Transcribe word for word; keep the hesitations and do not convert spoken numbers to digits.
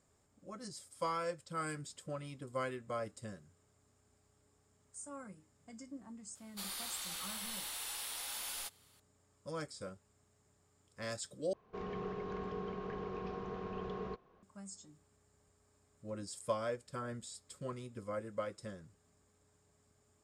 What is five times twenty divided by ten? Sorry, I didn't understand the question. I will. Alexa, ask Wolf. Question. What is five times twenty divided by ten?